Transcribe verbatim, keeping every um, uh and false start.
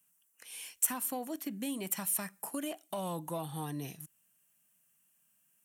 تفاوت بین تفکر آگاهانه